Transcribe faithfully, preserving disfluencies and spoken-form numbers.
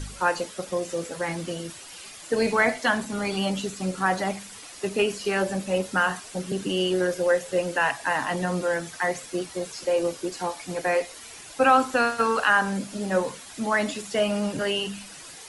project proposals around these. So we've worked on some really interesting projects, the face shields and face masks and P P E resourcing that uh, a number of our speakers today will be talking about. But also, um, you know, more interestingly,